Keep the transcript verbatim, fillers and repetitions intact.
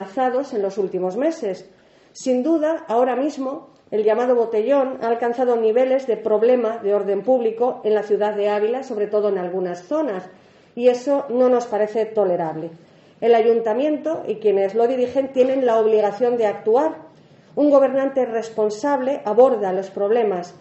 alzados en los últimos meses. Sin duda, ahora mismo, el llamado botellón ha alcanzado niveles de problema de orden público en la ciudad de Ávila, sobre todo en algunas zonas, y eso no nos parece tolerable. El Ayuntamiento y quienes lo dirigen tienen la obligación de actuar. Un gobernante responsable aborda los problemas